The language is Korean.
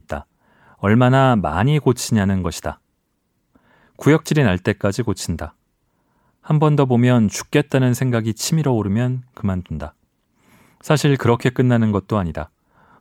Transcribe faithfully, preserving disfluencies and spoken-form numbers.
있다. 얼마나 많이 고치냐는 것이다. 구역질이 날 때까지 고친다. 한 번 더 보면 죽겠다는 생각이 치밀어 오르면 그만둔다. 사실 그렇게 끝나는 것도 아니다.